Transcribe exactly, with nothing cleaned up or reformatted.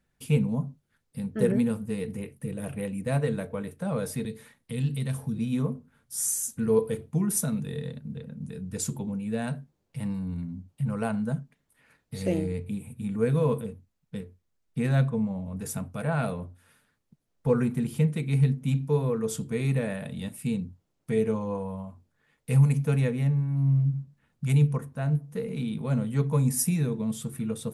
ingenuo en Ujú. términos de, de- de la realidad en la cual estaba. Es decir, él era judío, s- lo expulsan de, de- de- de su comunidad en, en Holanda, Sí, eh, y, y luego eh, eh, queda como desamparado. Por lo inteligente que es el tipo, lo supera y en fin, pero es una historia bien, bien importante y bueno, yo coincido con su filosofía.